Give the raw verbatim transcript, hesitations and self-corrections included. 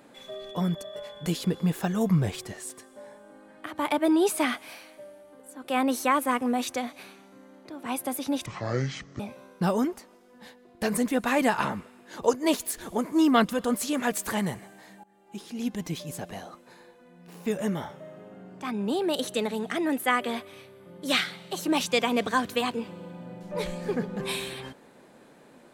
Und dich mit mir verloben möchtest. Aber Ebenezer, so gern ich ja sagen möchte, du weißt, dass ich nicht reich bin. Na und? Dann sind wir beide arm. Und nichts und niemand wird uns jemals trennen. Ich liebe dich, Isabel. Für immer. Dann nehme ich den Ring an und sage, ja, ich möchte deine Braut werden.